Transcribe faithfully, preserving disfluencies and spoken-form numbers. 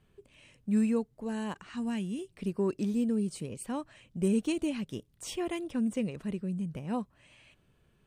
뉴욕과 하와이 그리고 일리노이주에서 네 개 대학이 치열한 경쟁을 벌이고 있는데요.